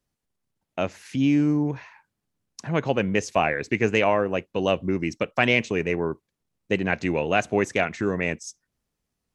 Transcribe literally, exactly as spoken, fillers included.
a few, how do I call them, misfires, because they are like beloved movies, but financially they were, they did not do well. Last Boy Scout and True Romance